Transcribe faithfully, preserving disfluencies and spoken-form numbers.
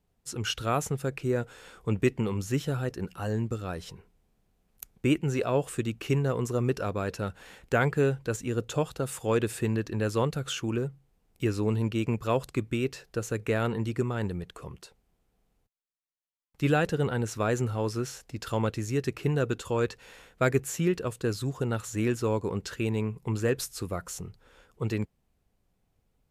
im Straßenverkehr und bitten um Sicherheit in allen Bereichen. Beten Sie auch für die Kinder unserer Mitarbeiter. Danke, dass Ihre Tochter Freude findet in der Sonntagsschule. Ihr Sohn hingegen braucht Gebet, dass er gern in die Gemeinde mitkommt. Die Leiterin eines Waisenhauses, die traumatisierte Kinder betreut, war gezielt auf der Suche nach Seelsorge und Training, um selbst zu wachsen und den